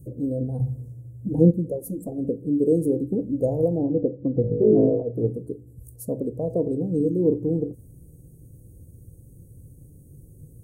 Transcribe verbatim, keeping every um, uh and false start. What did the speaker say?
இந்த nineteen thousand five hundred இந்த range வரைக்கும் தாராளமாக வந்து டச் பண்ணுறதுக்கு நிறைய வாய்ப்புகள் இருக்குது. ஸோ அப்படி பார்த்தோம் அப்படின்னா நியர்லி ஒரு டூ ஹண்ட்ரட்